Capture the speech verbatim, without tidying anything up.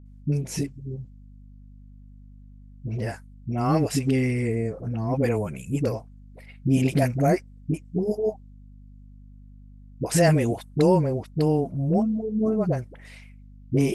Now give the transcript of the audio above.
Mm, sí, ya. No, pues sí que, no, pero bonito. Y el Canray, y- uh, o sea, me gustó, me gustó muy, muy, muy bacán. Eh,